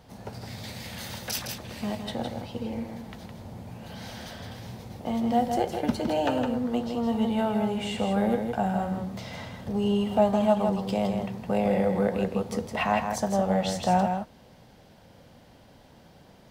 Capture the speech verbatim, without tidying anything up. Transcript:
catch up here. And that's it for today. I'm making the video really short. Um, we finally have a weekend where we're able to pack some of our stuff.